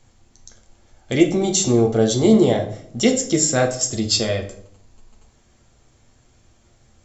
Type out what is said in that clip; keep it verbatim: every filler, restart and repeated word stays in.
Ритмичные упражнения детский сад встречает.